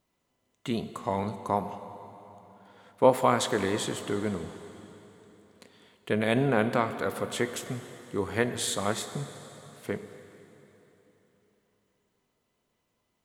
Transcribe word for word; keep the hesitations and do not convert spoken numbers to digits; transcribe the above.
Din konge kommer. Hvorfra jeg skal læse et stykke nu. Den anden andagt er fra teksten Johannes seksten, fem.